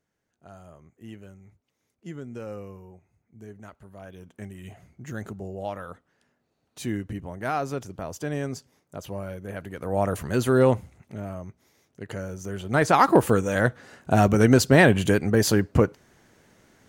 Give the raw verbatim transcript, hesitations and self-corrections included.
um, even even though they've not provided any drinkable water to people in Gaza, to the Palestinians. That's why they have to get their water from Israel, um, because there's a nice aquifer there, uh, but they mismanaged it and basically put